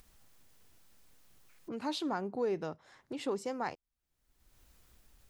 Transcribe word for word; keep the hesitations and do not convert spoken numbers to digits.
嗯，它是蛮贵的。你首先买